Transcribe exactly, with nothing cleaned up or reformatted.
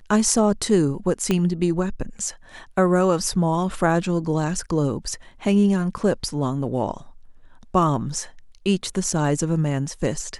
I saw, too, what seemed to be weapons, a row of small, fragile glass globes hanging on clips along the wall. Bombs, each the size of a man's fist.